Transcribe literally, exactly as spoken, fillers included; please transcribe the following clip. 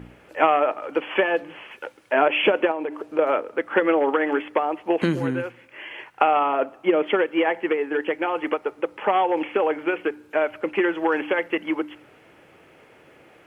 uh, the feds uh, shut down the, the the criminal ring responsible for mm-hmm. this. Uh, you know, sort of deactivated their technology, but the, the problem still existed. Uh, if computers were infected, you would